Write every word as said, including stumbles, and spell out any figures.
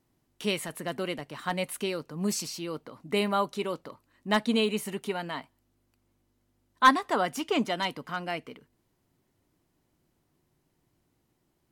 警察がどれだけ跳ねつけようと無視しようと電話を切ろうと泣き寝入りする気はない。あなたは事件じゃないと考えてる。